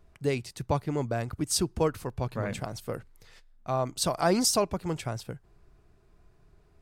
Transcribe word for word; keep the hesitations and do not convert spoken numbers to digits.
update to Pokemon Bank with support for Pokemon right. Transfer. Um, so I installed Pokemon Transfer.